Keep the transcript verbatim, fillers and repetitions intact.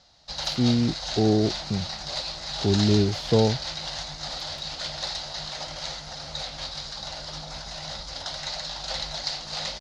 tí o um kò lè sọ.